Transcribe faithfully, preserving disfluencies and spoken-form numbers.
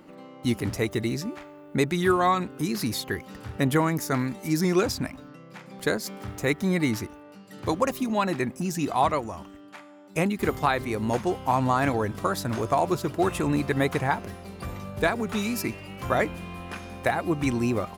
You can take it easy. Maybe you're on Easy Street, enjoying some easy listening. Just taking it easy. But what if you wanted an easy auto loan? And you could apply via mobile, online, or in person with all the support you'll need to make it happen. That would be easy, right? That would be Levo.